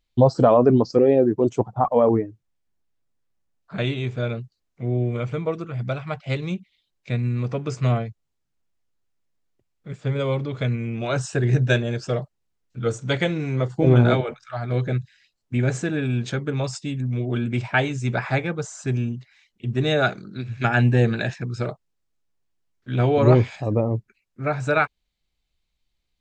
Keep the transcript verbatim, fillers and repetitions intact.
المصري على الأراضي المصرية ما بيكونش واخد حقه قوي يعني. حقيقي فعلا. ومن الافلام برضو اللي بحبها لاحمد حلمي كان مطب صناعي. الفيلم ده برضو كان مؤثر جدا يعني بصراحه. بس ده كان مفهوم من أنا الاول بصراحه، اللي هو كان بيمثل الشاب المصري الم- واللي بيحايز يبقى حاجه، بس ال... الدنيا معنداه من الاخر بصراحه. اللي هو ماشي راح، ده. راح زرع